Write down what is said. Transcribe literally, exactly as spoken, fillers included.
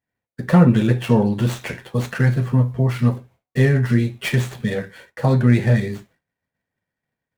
The current electoral district was created from a portion of Airdrie-Chistmere, Calgary-Hays.